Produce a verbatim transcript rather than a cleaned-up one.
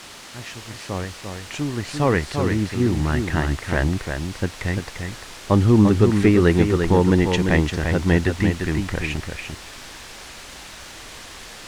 I shall be sorry, sorry, truly sorry to leave you, my kind friend, said Kate, on whom the good feeling of the poor miniature painter had made a deep impression.